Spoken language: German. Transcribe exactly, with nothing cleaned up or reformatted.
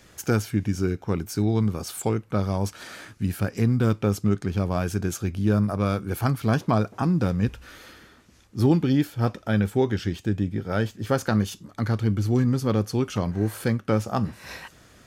ist das für diese Koalition? Was folgt daraus? Wie verändert das möglicherweise das Regieren? Aber wir fangen vielleicht mal an damit. So ein Brief hat eine Vorgeschichte, die gereicht. Ich weiß gar nicht, Ann-Kathrin, bis wohin müssen wir da zurückschauen? Wo fängt das an?